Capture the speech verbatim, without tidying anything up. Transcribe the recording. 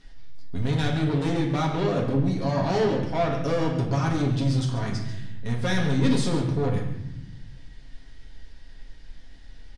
We may not be related by blood, but we are all a part of the body of Jesus Christ. And family, it is so important